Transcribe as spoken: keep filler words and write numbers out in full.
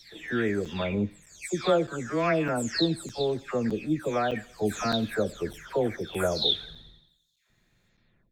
theory of money because we're drawing on principles from the ecological concept of trophic levels.